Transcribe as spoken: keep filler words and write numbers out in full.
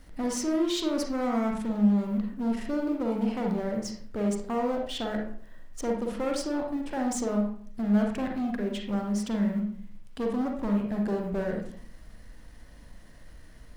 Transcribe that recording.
As soon as she was well off from the wind, we filled away the head-yards, braced all up sharp, set the foresail and trysail, and left our anchorage well astern, giving the point a good berth.